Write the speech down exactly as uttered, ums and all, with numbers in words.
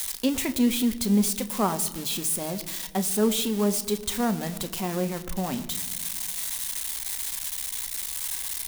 "Introduce you to Mister Crosby," she said, as though she was determined to carry her point.